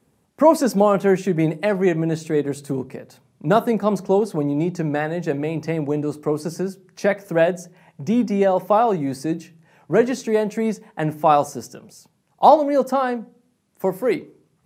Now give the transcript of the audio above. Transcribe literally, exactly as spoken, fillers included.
Process Monitor should be in every administrator's toolkit. Nothing comes close when you need to manage and maintain Windows processes, check threads, D D L file usage, registry entries, and file systems. All in real time, for free.